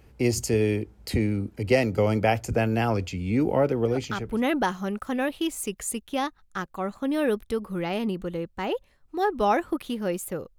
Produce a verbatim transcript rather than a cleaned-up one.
is to to again going back to that analogy, you are the relationship. আপোনাৰ বাহনখনৰ সেই চিকচিকীয়া আকৰ্ষণীয় ৰূপটো ঘূৰাই আনিবলৈ পাই মই বৰ সুখী হৈছো।